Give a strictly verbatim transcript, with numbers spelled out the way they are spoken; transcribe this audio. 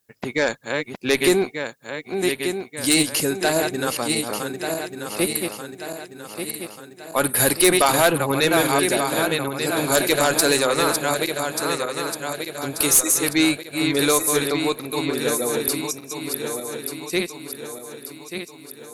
ठीक है, है कि लेकिन ठीक है, है कि लेकिन ये खिलता है बिना पानी का, ठीक? और घर के बाहर होने में हार जाता है। तुम घर के बाहर चले जाओ ना, घर के बाहर चले जाओ ना, तुम किसी से भी मिलो फिर तुम वो तुमको मिल जाएगा वो चीज़, ठीक?